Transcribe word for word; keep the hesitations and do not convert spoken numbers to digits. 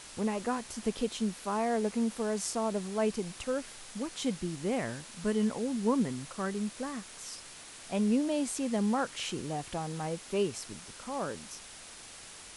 When I got to the kitchen fire looking for a sod of lighted turf, what should be there but an old woman carding flax? And you may see the marks she left on my face with the cards.